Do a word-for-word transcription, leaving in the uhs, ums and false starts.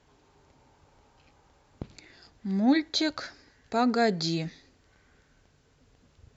мультик погоди